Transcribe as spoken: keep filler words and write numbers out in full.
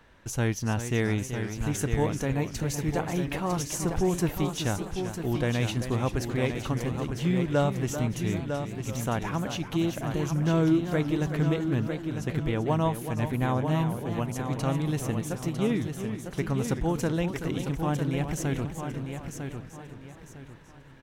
episodes in our series, please support and donate to us through the Acast supporter feature. All donations will help us create the content that you love listening to. You decide how much you give and there's no regular commitment, so it could be a one-off and every now and then, or once every time you listen. It's up to you. Click on the supporter link that you can find in the episode.